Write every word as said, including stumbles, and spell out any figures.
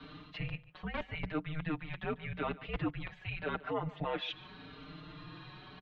Please see w w w dot p w c dot com slash